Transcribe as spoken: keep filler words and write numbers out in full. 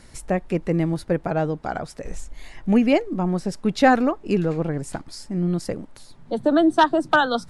que tenemos preparado para ustedes. Muy bien, vamos a escucharlo y luego regresamos en unos segundos. Este mensaje es para los